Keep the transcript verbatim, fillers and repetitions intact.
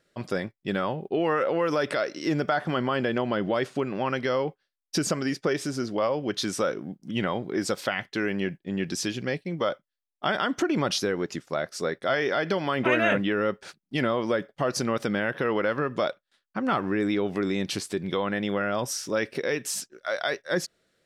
something, you know, or or like uh, in the back of my mind, I know my wife wouldn't want to go to some of these places as well, which is like, you know, is a factor in your in your decision making. But I, I'm pretty much there with you, Flex. Like I, I don't mind going around Europe, you know, like parts of North America or whatever, but I'm not really overly interested in going anywhere else. Like it's I, I, I